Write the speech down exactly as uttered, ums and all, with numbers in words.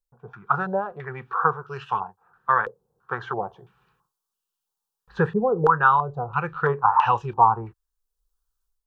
Other than that, you're going to be perfectly fine. All right, thanks for watching. So if you want more knowledge on how to create a healthy body,